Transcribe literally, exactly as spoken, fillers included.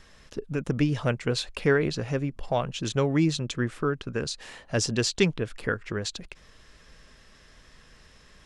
that the bee huntress carries a heavy paunch is no reason to refer to this as a distinctive characteristic.